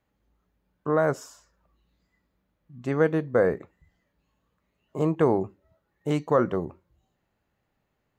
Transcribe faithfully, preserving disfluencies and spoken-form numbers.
plus divided by into equal to